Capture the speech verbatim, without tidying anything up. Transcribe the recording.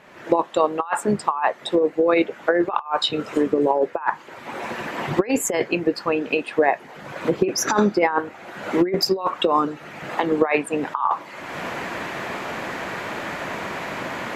locked on nice and tight to avoid overarching through the lower back. Reset in between each rep. The hips come down, ribs locked on and raising up.